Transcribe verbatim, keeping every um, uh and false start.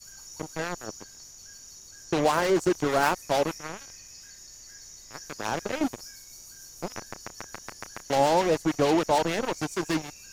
So why is a giraffe called a giraffe? That's a bad name. As long as we go with all the animals, this is a